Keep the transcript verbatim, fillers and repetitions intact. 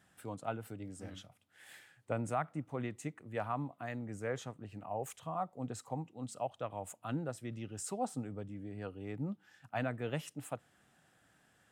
für uns alle, für die Gesellschaft. Mhm. Dann sagt die Politik, wir haben einen gesellschaftlichen Auftrag und es kommt uns auch darauf an, dass wir die Ressourcen, über die wir hier reden, einer gerechten Verteilung